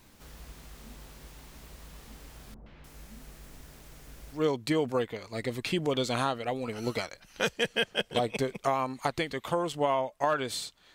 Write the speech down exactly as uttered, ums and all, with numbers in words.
real deal breaker. Like if a keyboard doesn't have it, I won't even look at it. Like the, um, I think the Kurzweil artists